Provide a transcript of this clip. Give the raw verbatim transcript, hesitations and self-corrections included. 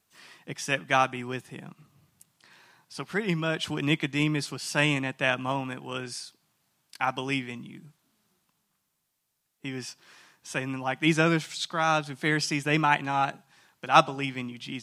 except God be with him. So pretty much what Nicodemus was saying at that moment was, I believe in you. He was saying, like, these other scribes and Pharisees, they might not, but I believe in you, Jesus.